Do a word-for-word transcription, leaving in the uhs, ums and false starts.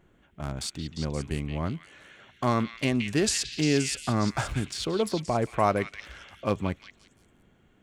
uh, Steve Miller being one. Um, and this is um, it's sort of a byproduct of my